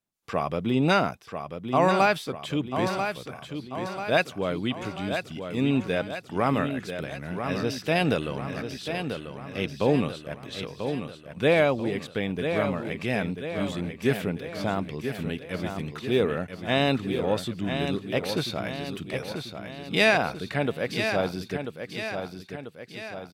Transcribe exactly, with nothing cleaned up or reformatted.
Probably not. Probably Our not. lives are too busy for that. Too busy. That's why we produced the in-depth grammar explainer as a standalone episode, a bonus episode. There we explain the grammar again using different examples to make everything clearer, and we also do little exercises together. Yeah, the kind of exercises that